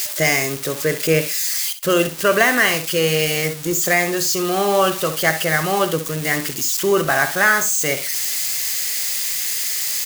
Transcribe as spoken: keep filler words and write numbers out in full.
Attento, perché il problema è che distraendosi molto, chiacchiera molto, quindi anche disturba la classe.